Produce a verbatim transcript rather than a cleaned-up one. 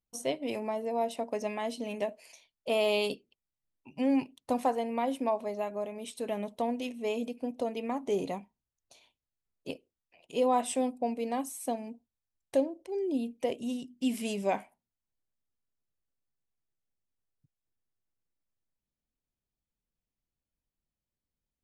você viu, mas eu acho a coisa mais linda. É, estão fazendo mais móveis agora, misturando tom de verde com tom de madeira. E- Eu acho uma combinação tão bonita e, e viva.